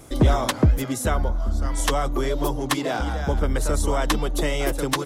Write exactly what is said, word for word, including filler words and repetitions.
Yo, Bibi Samo, Swagwe Mohubida, Mopa Messa Swadi Mochain at the